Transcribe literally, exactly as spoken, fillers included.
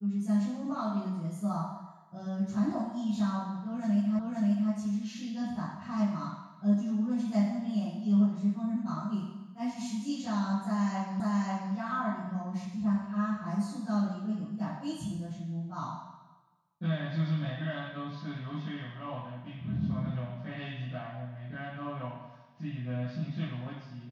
就是像申公豹这个角色，呃，传统意义上我们都认为他都认为他其实是一个反派嘛，呃，就是无论是在《封神演义》或者是《封神榜》里，但是实际上在在《哪吒二》里头，实际上他还塑造了一个有一点悲情的申公豹。对，就是每个人都是有血有肉的，并不是说那种非黑即白的，每个人都有自己的心事逻辑。